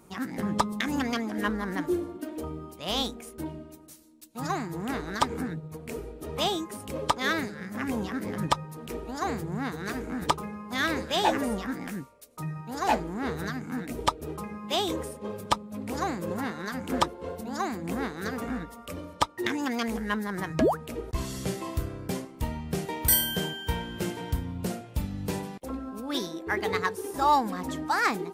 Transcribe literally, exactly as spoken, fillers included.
Thanks. Thanks. Thanks. Thanks. We are gonna have so much fun.